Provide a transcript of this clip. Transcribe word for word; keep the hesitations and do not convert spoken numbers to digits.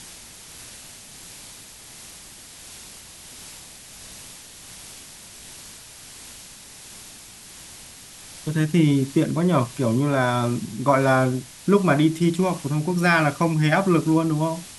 Thế thì tiện quá nhở, kiểu như là gọi là lúc mà đi thi Trung học phổ thông quốc gia là không hề áp lực luôn đúng không?